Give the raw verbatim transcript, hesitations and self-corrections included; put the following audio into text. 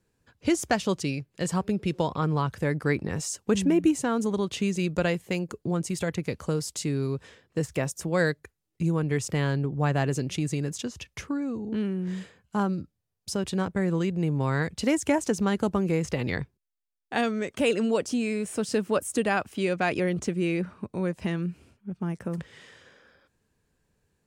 His specialty is helping people unlock their greatness, which mm-hmm. maybe sounds a little cheesy, but I think once you start to get close to this guest's work, you understand why that isn't cheesy and it's just true. Mm. Um, so to not bury the lead anymore, today's guest is Michael Bungay Stanier. Um, Caitlin, what do you sort of, what stood out for you about your interview with him, with Michael?